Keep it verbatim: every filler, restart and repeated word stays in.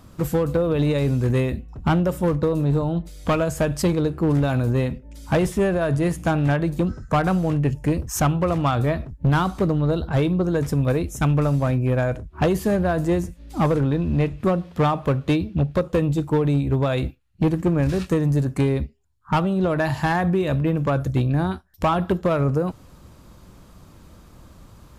ஒரு ஃபோட்டோ வெளியாயிருந்தது. அந்த ஃபோட்டோ மிகவும் பல சர்ச்சைகளுக்கு உள்ளானது. ஐஸ்வர்யா ராஜேஷ் தான் நடிக்கும் படம் ஒன்றிற்கு சம்பளமாக நாற்பது முதல் ஐம்பது லட்சம் வரை சம்பளம் வாங்குகிறார். ஐஸ்வர்யா ராஜேஷ் அவர்களின் நெட்வொர்க் ப்ராப்பர்ட்டி முப்பத்தஞ்சு கோடி ரூபாய் இருக்கும் என்று தெரிஞ்சிருக்கு. அவங்களோட ஹாபி அப்படின்னு பார்த்துட்டிங்கன்னா பாட்டு பாடுறதும்